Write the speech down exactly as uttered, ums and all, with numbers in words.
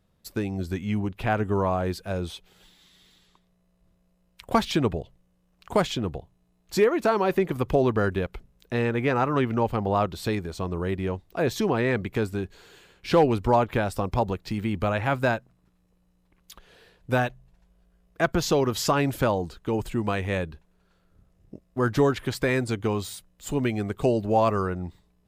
things that you would categorize as questionable. Questionable. See, every time I think of the polar bear dip, and again, I don't even know if I'm allowed to say this on the radio. I assume I am because the show was broadcast on public T V, but I have that that episode of Seinfeld go through my head where George Costanza goes swimming in the cold water and